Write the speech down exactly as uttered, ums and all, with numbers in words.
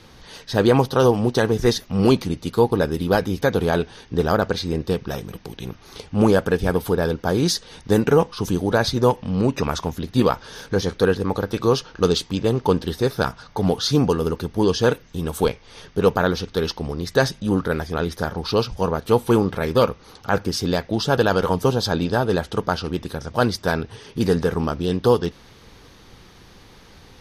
se había mostrado muchas veces muy crítico con la deriva dictatorial del ahora presidente Vladimir Putin. Muy apreciado fuera del país, dentro su figura ha sido mucho más conflictiva. Los sectores democráticos lo despiden con tristeza, como símbolo de lo que pudo ser y no fue. Pero para los sectores comunistas y ultranacionalistas rusos, Gorbachov fue un traidor, al que se le acusa de la vergonzosa salida de las tropas soviéticas de Afganistán y del derrumbamiento de